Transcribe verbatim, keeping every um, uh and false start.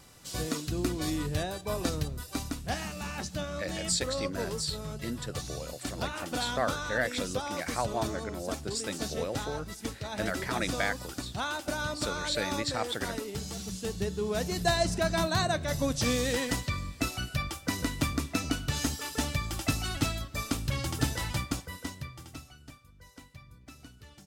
At sixty minutes into the boil, from like from the start, they're actually looking at how long they're going to let this thing boil for, and they're counting backwards. So they're saying these hops are going to...